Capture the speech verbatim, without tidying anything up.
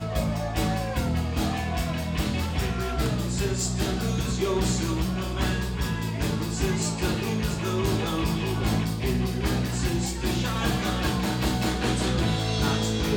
Sister, who's your Superman? Little sister, who's the one you want? Little sister, shine bright. That's the